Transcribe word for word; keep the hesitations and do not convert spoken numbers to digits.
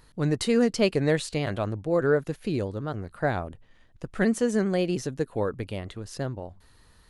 When the two had taken their stand on the border of the field among the crowd, the princes and ladies of the court began to assemble.